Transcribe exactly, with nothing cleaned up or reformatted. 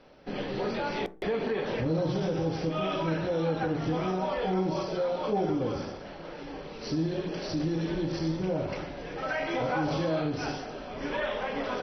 Продолжает выступать Наталья Трофимова, Омская область. Сибиряки всегда отличались